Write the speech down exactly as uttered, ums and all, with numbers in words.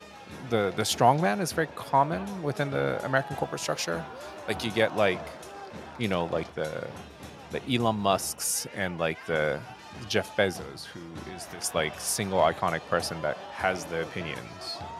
the the strongman is very common within the American corporate structure. Like you get like, you know, like the the Elon Musks and like the Jeff Bezos, who is this like single iconic person that has the opinions